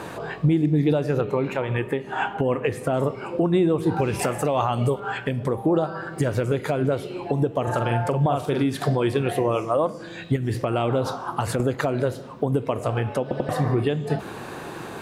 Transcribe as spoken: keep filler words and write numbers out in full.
Mil y mil gracias a todo el gabinete por estar unidos y por estar trabajando en procura de hacer de Caldas un departamento más feliz, como dice nuestro gobernador, y en mis palabras, hacer de Caldas un departamento más incluyente.